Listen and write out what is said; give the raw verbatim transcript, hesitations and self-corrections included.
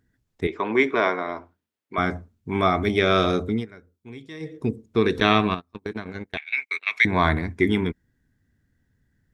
Thì không biết là, là mà mà bây giờ cũng như là con nít ấy, con- tôi là cha mà không thể nào ngăn cản tụi nó bên ngoài nữa, kiểu như mình